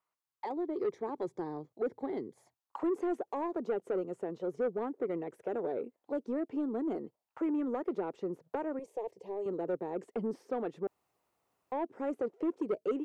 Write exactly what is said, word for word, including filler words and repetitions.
Elevate your travel style with Quince. Quince has all the jet-setting essentials you'll want for your next getaway, like European linen, premium luggage options, buttery soft Italian leather bags, and so much more. All priced at fifty to eighty